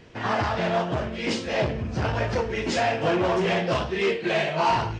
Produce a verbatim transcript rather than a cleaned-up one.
Ahora veo por quince, salgo el chupiche, vuelvo viendo triple, va.